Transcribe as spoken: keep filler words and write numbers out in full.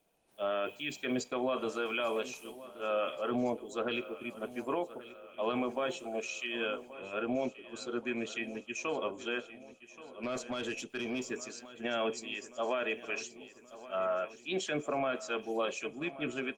Київська міська влада заявляла, що для ремонту взагалі потрібно півроку, але ми бачимо, що ремонт до середини ще не дійшов, а вже у нас майже чотири місяці з дня цієї аварії пройшло. Інша інформація була, що в липні вже від